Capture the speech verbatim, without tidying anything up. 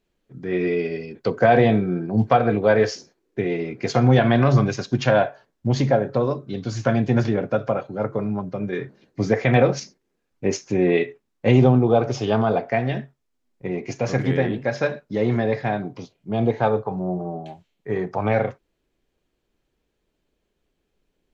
de tocar en un par de lugares eh, que son muy amenos, donde se escucha música de todo, y entonces también tienes libertad para jugar con un montón de, pues, de géneros. Este, he ido a un lugar que se llama La Caña, eh, que está Ok. cerquita de mi casa, y ahí me dejan, pues me han dejado como eh, poner